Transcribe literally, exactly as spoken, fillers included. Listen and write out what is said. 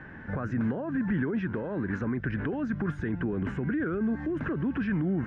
Quase nove bilhões de dólares, aumento de doze por cento ano sobre ano, os produtos de nuvem.